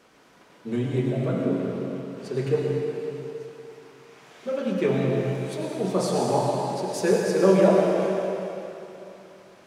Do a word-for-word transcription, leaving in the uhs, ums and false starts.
Noi e compagnons, c'est lesquels? La vérité, on, sans qu'on fasse semblant, c'est là où il y a